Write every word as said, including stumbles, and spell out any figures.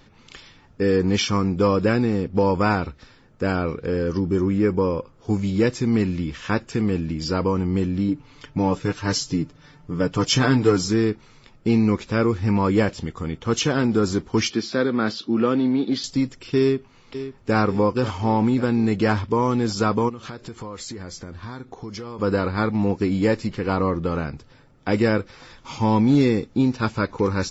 نشان دادن باور در روبرویی با هویت ملی، خط ملی، زبان ملی موافق هستید و تا چه اندازه این نکته رو حمایت میکنید؟ تا چه اندازه پشت سر مسئولانی می ایستید که در واقع حامی و نگهبان زبان و خط فارسی هستند، هر کجا و در هر موقعیتی که قرار دارند؟ اگر حامی این تفکر هست